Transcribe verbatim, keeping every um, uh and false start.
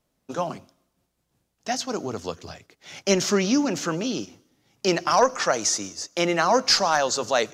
going. That's what it would have looked like. And for you and for me, in our crises and in our trials of life,